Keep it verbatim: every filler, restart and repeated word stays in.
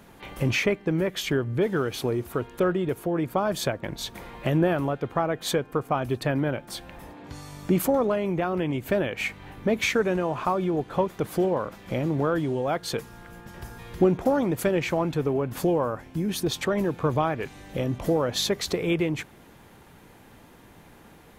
and shake the mixture vigorously for thirty to forty-five seconds, and then let the product sit for five to ten minutes. Before laying down any finish, make sure to know how you will coat the floor and where you will exit. When pouring the finish onto the wood floor, use the strainer provided and pour a six to eight inch